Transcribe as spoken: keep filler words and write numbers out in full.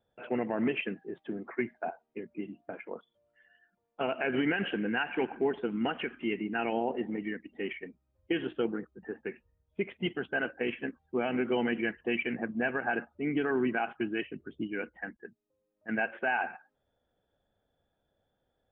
That's one of our missions, is to increase that here at P A D Specialists. Uh, as we mentioned, the natural course of much of P A D, not all, is major amputation. Here's a sobering statistic. sixty percent of patients who undergo a major amputation have never had a singular revascularization procedure attempted. And that's sad.